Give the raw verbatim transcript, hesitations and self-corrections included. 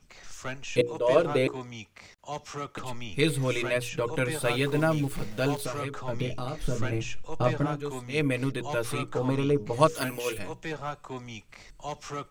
इंदौर देख his holiness doctor Syedna Mufaddal Sahib ਅਤੇ ਆਪ ਸਭ ਨੇ ਆਪਣਾ ਜੋ ਇਹ ਮੈਨੂੰ ਦਿੱਤਾ ਸੀ ਉਹ ਮੇਰੇ ਲਈ ਬਹੁਤ ਅਨਮੋਲ ਹੈ।